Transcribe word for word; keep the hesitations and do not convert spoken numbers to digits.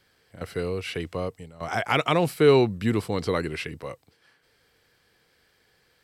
I feel shape up. You know, I I don't feel beautiful until I get a shape up.